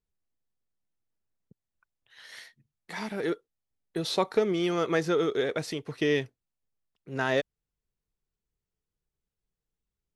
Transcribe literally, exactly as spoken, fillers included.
Cara, eu, eu só caminho, mas eu, eu- é, assim, porque na